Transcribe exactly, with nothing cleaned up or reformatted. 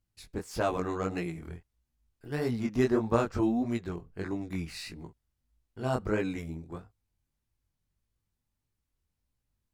spezzavano la neve. Lei gli diede un bacio umido e lunghissimo, labbra e lingua.